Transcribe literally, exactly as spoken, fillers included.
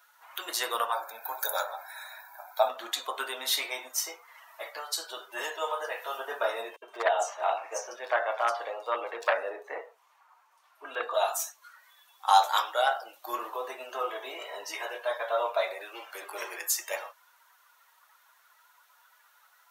তুমি যে কোনো ভাবে তুমি করতে পারবা। তো আমি দুটি পদ্ধতি আমি শিখিয়ে দিচ্ছি। একটা হচ্ছে যেহেতু আমাদের একটা অলরেডি বাইনারিতে দেয়া আছে, আলবির কাছে যে টাকাটা আছে এটা কিন্তু অলরেডি বাইনারিতে উল্লেখ করা আছে, আর আমরা গরুর গতে কিন্তু অলরেডি জিহাদের টাকাটারও বাইনারি রূপ বের করে ফেলেছি। দেখো